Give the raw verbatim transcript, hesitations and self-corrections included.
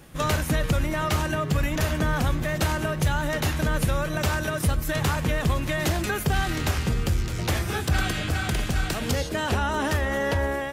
गौर से दुनिया वालों बुरी नजर हम पे डालो, चाहे जितना जोर लगा लो सबसे आगे होंगे हिंदुस्तान, हमने कहा है।